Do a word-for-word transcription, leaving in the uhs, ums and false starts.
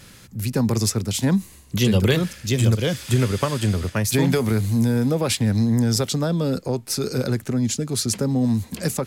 Witam bardzo serdecznie. Dzień, dzień dobry. dobry. Dzień, dzień dobry. Dzień dobry panu, dzień dobry państwu. Dzień dobry. No właśnie, zaczynamy od elektronicznego systemu e-faktury.